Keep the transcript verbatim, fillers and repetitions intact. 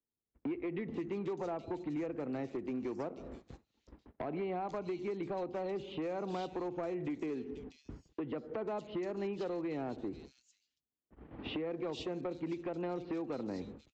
ये edit setting के ऊपर आपको क्लियर करना है, सेटिंग के ऊपर। और ये यहाँ पर देखिए लिखा होता है शेयर माय प्रोफाइल डिटेल्स। तो जब तक आप शेयर नहीं करोगे, यहाँ से शेयर के ऑप्शन पर क्लिक करना है और सेव करना है।